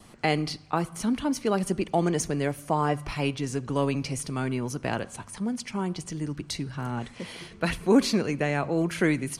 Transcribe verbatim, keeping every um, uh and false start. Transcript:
And I sometimes feel like it's a bit ominous when there are five pages of glowing testimonials about it. It's like someone's trying just a little bit too hard. But fortunately, they are all true this